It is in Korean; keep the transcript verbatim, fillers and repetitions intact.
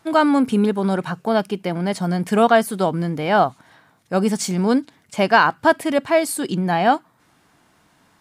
현관문 비밀번호를 바꿔놨기 때문에 저는 들어갈 수도 없는데요. 여기서 질문, 제가 아파트를 팔 수 있나요?